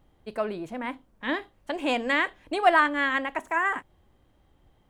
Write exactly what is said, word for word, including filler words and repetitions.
ที่เกาหลีใช่ไหมอ่ะฉันเห็นนะนี่เวลางานนะกัสก้า